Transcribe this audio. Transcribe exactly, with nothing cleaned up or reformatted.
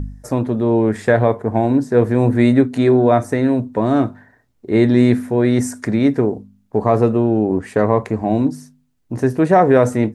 assunto do Sherlock Holmes, eu vi um vídeo que o Arsène Lupin, ele foi escrito por causa do Sherlock Holmes. Não sei se tu já viu assim,